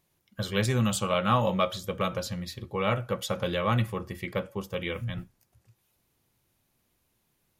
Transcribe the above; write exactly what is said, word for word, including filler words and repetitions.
Església d'una sola nau amb absis de planta semicircular, capçat a llevant i fortificat posteriorment.